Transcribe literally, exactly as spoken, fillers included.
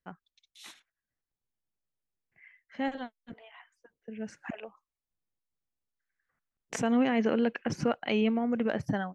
صح. فعلا هي حاسة الرسم حلو. ثانوي عايزة اقول لك اسوأ ايام عمري بقى الثانوي.